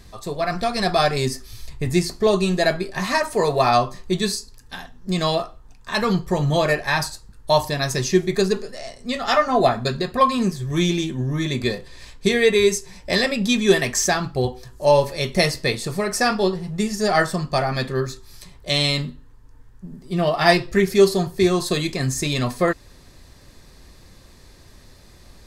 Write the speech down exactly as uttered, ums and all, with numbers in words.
So what I'm talking about is, is this plugin that I had for a while. It just, uh, you know, I don't promote it as often as I should because, the, you know, I don't know why, but the plugin is really, really good. Here it is, and let me give you an example of a test page. So for example, these are some parameters, and you know, I pre-fill some fields so you can see, you know, first